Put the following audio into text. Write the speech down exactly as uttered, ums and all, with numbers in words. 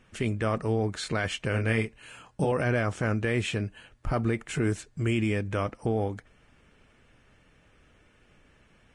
dot org slash donate or at our foundation, public truth media dot org.